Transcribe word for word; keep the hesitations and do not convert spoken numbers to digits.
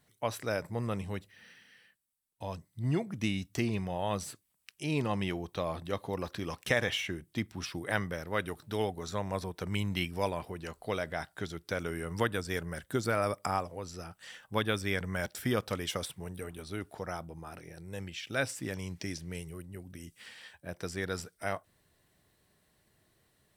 azt lehet mondani, hogy a nyugdíj téma az, én amióta gyakorlatilag kereső típusú ember vagyok, dolgozom, azóta mindig valahogy a kollégák között előjön, vagy azért, mert közel áll hozzá, vagy azért, mert fiatal, és azt mondja, hogy az ő korában már ilyen nem is lesz ilyen intézmény, hogy nyugdíj. Hát azért ez